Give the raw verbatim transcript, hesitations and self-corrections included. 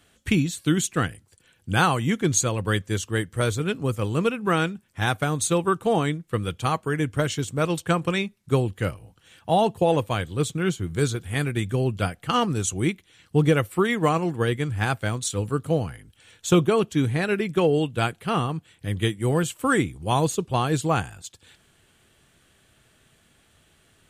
peace through strength. Now you can celebrate this great president with a limited run, half-ounce silver coin from the top-rated precious metals company, Goldco. All qualified listeners who visit Hannity Gold dot com this week will get a free Ronald Reagan half-ounce silver coin. So go to Hannity Gold dot com and get yours free while supplies last.